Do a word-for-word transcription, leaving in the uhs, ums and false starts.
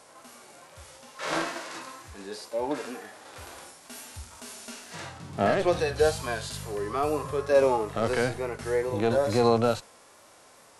And just throw it in there. All right. That's what that dust mask is for. You might want to put that on. Okay. This is going to create a little get, dust. Get a little dust.